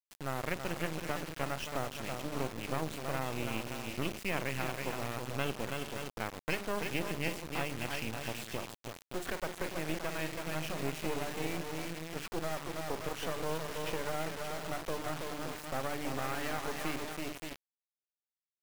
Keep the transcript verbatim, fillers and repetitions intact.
Na reprezentantka na štátnej úrovni v Austrálii Lucia Reháková z Melbourne. Preto je dnes aj naším hosťom. Ľudská, tak pekne vítané v našom vysielaní. Trošku nám to popršalo včera na tom stávaní mája, hoci